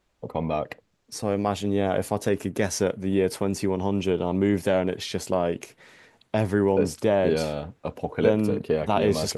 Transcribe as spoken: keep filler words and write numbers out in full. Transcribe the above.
I'll come back. So imagine, yeah, if I take a guess at the year twenty-one hundred and I move there and it's just like everyone's It's dead, yeah, then apocalyptic. Yeah, can that you is just imagine?